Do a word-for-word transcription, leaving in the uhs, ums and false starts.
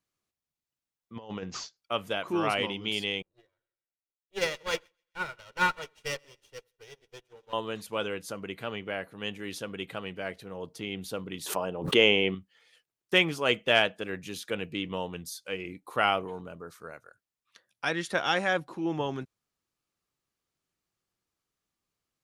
moments of that Coolest variety, moments. meaning yeah, like I don't know, not like championships, but individual moments, whether it's somebody coming back from injury, somebody coming back to an old team, somebody's final game, things like that that are just going to be moments a crowd will remember forever. I just I have cool moments